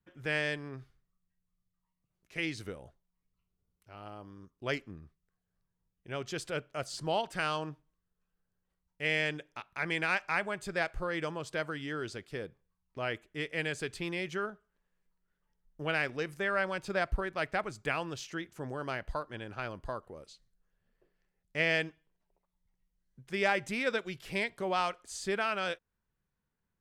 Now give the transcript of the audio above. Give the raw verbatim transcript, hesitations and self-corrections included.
than Kaysville, um, Layton. You know, just a, a small town. And I mean, I, I went to that parade almost every year as a kid. Like, and as a teenager, when I lived there, I went to that parade. Like, that was down the street from where my apartment in Highland Park was. And the idea that we can't go out, sit on a